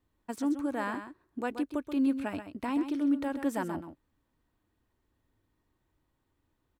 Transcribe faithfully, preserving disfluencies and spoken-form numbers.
आश्रमफोरा वाटिपट्टीनिफ्राय दाइन किल'मिटार गोजानाव।